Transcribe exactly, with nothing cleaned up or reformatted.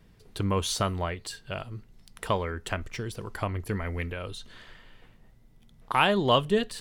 to most sunlight um, color temperatures that were coming through my windows. I loved it.